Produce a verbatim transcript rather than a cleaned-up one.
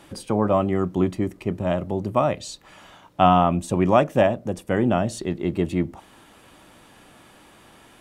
It's stored on your Bluetooth compatible device. Um, so we like that. That's very nice. It, it gives you